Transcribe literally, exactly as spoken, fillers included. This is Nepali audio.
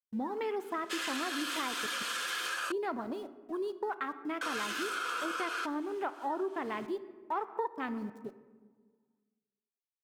म मेरो साथीसँग रिसाएको छु, किनभने उनीको आफ्नाका लागि एउटा कानुन र अरूका लागि अर्को कानुन थियो।